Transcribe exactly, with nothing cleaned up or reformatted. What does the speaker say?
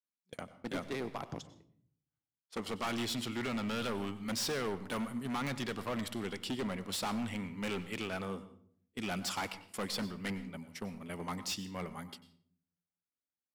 Ja, men det, ja. det er jo bare et postulé. Så, så bare lige sådan, så lytterne med derude. Man ser jo, der, i mange af de der befolkningsstudier, der kigger man jo på sammenhængen mellem et eller andet, et eller andet træk, for eksempel mængden af motion, man laver, hvor mange timer eller hvor mange